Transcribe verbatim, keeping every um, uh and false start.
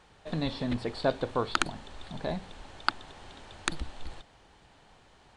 definitions except the first one. Okay?